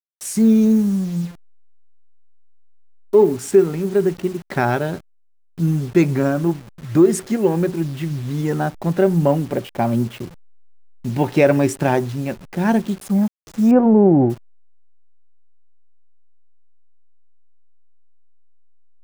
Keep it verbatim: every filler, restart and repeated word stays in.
Sim! Ou, você lembra daquele cara hum, pegando dois quilômetros de via na contramão, praticamente? Porque era uma estradinha. Cara, o que que é aquilo?